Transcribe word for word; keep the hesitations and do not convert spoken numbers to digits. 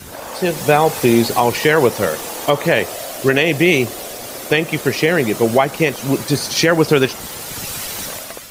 Tip Val, please. I'll share with her. Okay. Renee B., thank you for sharing it, but why can't you just share with her that